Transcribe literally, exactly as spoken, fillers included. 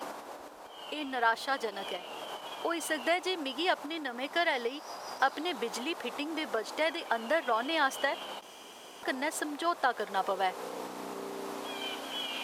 एह् निराशाजनक ऐ। होई सकदा ऐ जे मिगी अपने नमें घरै लेई अपने बिजली फिटिंग दे बजटै दे अंदर रौह्ने आस्तै कन्नै समझौता करना पवै।